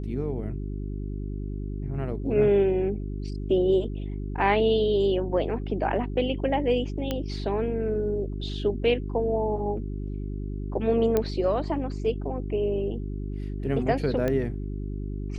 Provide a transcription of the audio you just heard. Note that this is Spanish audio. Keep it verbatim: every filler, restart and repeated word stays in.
contigo, weón. Es una locura. Mm, sí, hay, bueno, es que todas las películas de Disney son súper como, como minuciosas, no sé, como que Tiene están mucho su- detalle.